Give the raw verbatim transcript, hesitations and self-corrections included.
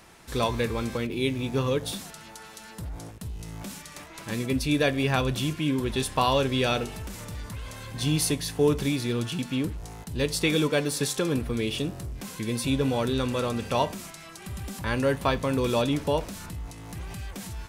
clocked at one point eight gigahertz. And you can see that we have a G P U which is PowerVR G six four three zero G P U. Let's take a look at the system information. You can see the model number on the top. Android five point oh Lollipop.